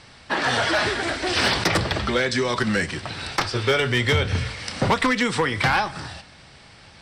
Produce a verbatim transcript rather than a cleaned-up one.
Glad you all could make it. So it better be good. What can we do for you, Kyle?